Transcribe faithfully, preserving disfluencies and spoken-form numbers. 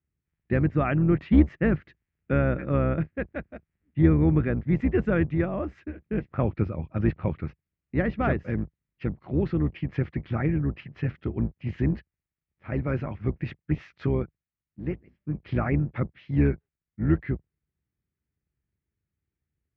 der mit so einem Notizheft äh, äh, hier rumrennt. Wie sieht es bei dir aus? Ich brauche das auch. Also ich brauche das. Ja, ich weiß. Ich habe ähm, hab große Notizhefte, kleine Notizhefte und die sind teilweise auch wirklich bis zur letzten kleinen Papierlücke